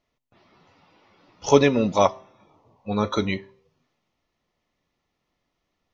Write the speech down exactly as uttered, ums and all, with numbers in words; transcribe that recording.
Prenez mon bras, mon inconnue.